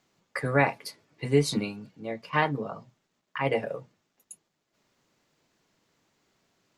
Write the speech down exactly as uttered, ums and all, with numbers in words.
Correct positioning near Caldwell, Idaho.